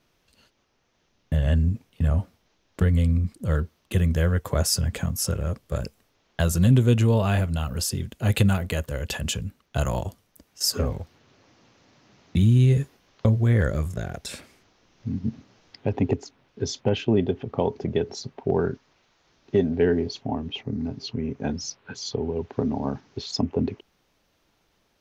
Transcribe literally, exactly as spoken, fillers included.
and, you know, bringing or getting their requests and accounts set up. But as an individual, I have not received, I cannot get their attention at all. So be aware of that. Mm-hmm. I think it's especially difficult to get support in various forms from NetSuite as a solopreneur. It's something to keep